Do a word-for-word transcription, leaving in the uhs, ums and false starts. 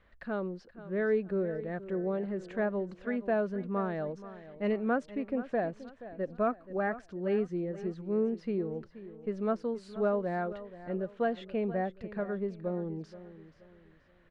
comes very good after one has traveled three thousand miles, and it must be confessed that Buck waxed lazy as his wounds healed, his muscles swelled out, and the flesh came back to cover his bones.